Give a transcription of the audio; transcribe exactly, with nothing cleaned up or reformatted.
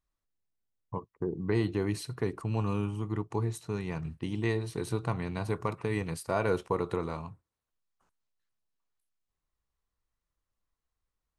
Ok, ve, yo he visto que hay como unos grupos estudiantiles, ¿eso también hace parte de bienestar o es por otro lado?